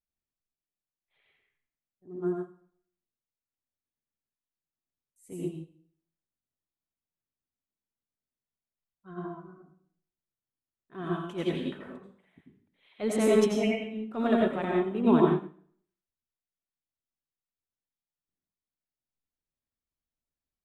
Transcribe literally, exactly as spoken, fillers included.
Ajá. Sí. Ah, ah, qué rico. El ceviche, ¿cómo lo preparan? Limón.